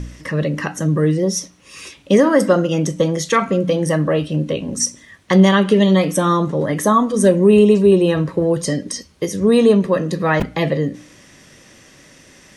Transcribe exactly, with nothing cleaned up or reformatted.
covered in cuts and bruises. He's always bumping into things, dropping things and breaking things. And then I've given an example. Examples are really, really important. It's really important to provide evidence.